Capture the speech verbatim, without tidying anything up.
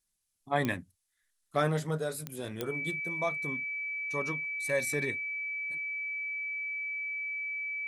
Aynen. Kaynaşma dersi düzenliyorum. Gittim baktım çocuk serseri.